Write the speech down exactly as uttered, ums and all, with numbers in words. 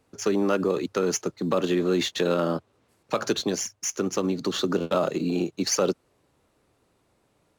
co innego i to jest takie bardziej wyjście faktycznie z, z tym, co mi w duszy gra i, i w sercu.